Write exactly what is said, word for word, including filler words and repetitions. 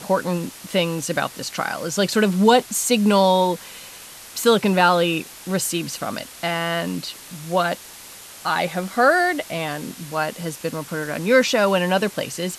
important things about this trial, is like sort of what signal Silicon Valley receives from it. And what I have heard and what has been reported on your show and in other places